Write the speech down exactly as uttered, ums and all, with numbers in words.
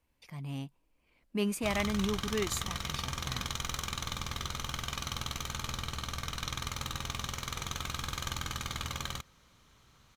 시간에 맹세하라는 요구를 수락하셨다.